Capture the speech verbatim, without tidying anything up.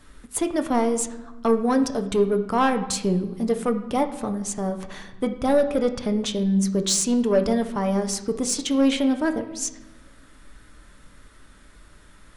It signifies a want of due regard to and a forgetfulness of the delicate attentions which seem to identify us with the situation of others.